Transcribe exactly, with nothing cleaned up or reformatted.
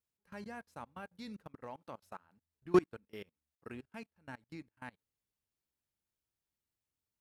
ทายาทสามารถยื่นคำร้องต่อศาลด้วยตนเองหรือให้ทนายยื่นให้